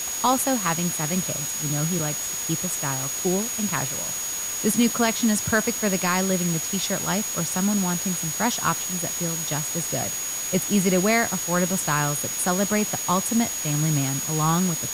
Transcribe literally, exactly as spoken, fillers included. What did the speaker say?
Also, having seven kids, we know he likes to keep his style cool and casual. This new collection is perfect for the guy living the t-shirt life or someone wanting some fresh options that feel just as good. It's easy to wear, affordable styles that celebrate the ultimate family man, along with the